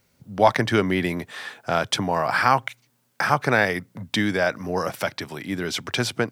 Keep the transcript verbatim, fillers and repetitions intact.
walk into a meeting uh, tomorrow, how how can I do that more effectively, either as a participant